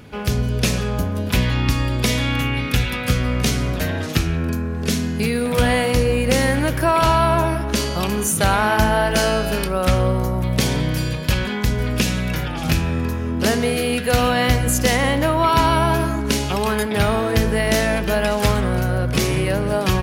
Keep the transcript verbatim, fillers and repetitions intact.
You wait in the car on the side of the road. Let me go and stand a while. I wanna know you're there, but I wanna be alone.